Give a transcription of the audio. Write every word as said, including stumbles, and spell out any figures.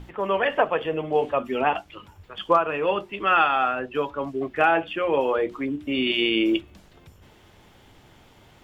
Secondo me sta facendo un buon campionato, la squadra è ottima, gioca un buon calcio e quindi